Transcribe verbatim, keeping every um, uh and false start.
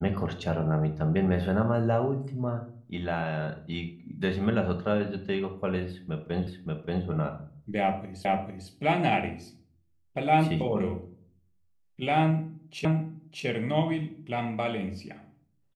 Me corcharon a mí también. Me suena más la última y la y decime las otras vez, yo te digo cuáles me pueden, me pueden sonar. Vea pues, vea pues. Plan Ares, Plan Sí. Oro, Plan Ch- Chernóbil, Plan Valencia.